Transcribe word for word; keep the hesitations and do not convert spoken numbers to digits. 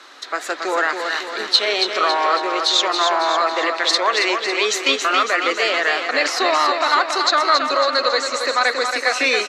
spazzatura in centro dove ci sono delle persone, dei turisti, è un bel vedere. Nel suo palazzo c'è un androne dove sistemare questi casini. Sì.